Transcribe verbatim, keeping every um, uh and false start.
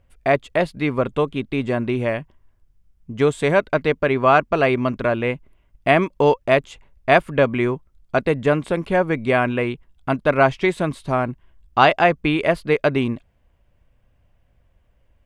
H S ਦੀ ਵਰਤੋਂ ਕੀਤੀ ਜਾਂਦੀ ਹੈ, ਜੋ ਸਿਹਤ ਅਤੇ ਪਰਿਵਾਰ ਭਲਾਈ ਮੰਤਰਾਲੇ M O H F W ਅਤੇ ਜਨਸੰਖਿਆ ਵਿਗਿਆਨ ਲਈ ਅੰਤਰਰਾਸ਼ਟਰੀ ਸੰਸਥਾਨ ਆਈ ਆਈ ਪੀ ਐੱਸ ਦੇ ਅਧੀਨ